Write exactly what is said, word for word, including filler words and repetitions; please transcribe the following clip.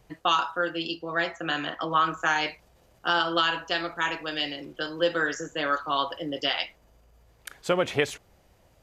fought for the Equal Rights Amendment alongside uh, a lot of Democratic women and the Libbers, as they were called in the day. So much history.